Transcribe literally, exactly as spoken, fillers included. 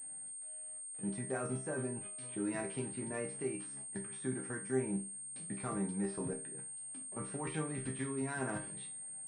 In two thousand seven, Juliana came to the United States in pursuit of her dream of becoming Miss Olympia. Unfortunately for Juliana,